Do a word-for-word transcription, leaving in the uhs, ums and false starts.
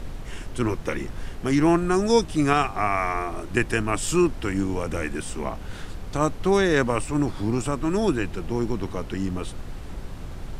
募ったり、まあ、いろんな動きが出てますという話題ですわ。例えばそのふるさと納税ってどういうことかと言います